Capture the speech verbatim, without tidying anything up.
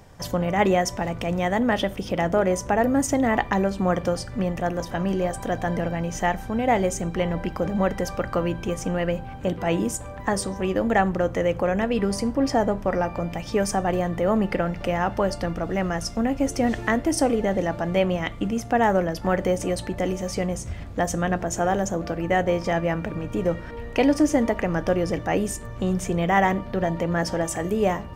Las funerarias para que añadan más refrigeradores para almacenar a los muertos, mientras las familias tratan de organizar funerales en pleno pico de muertes por COVID diecinueve. El país ha sufrido un gran brote de coronavirus impulsado por la contagiosa variante Omicron, que ha puesto en problemas una gestión antes sólida de la pandemia y disparado las muertes y hospitalizaciones. La semana pasada las autoridades ya habían permitido que los sesenta crematorios del país incineraran durante más horas al día